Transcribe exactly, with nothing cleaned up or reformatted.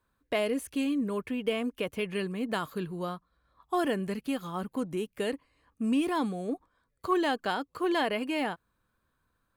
Paris کے Notre Dame cathedral میں داخل ہوا اور اندر کے غار کو دیکھ کر میرا منہ کھلا کا کھلا رہ گیا۔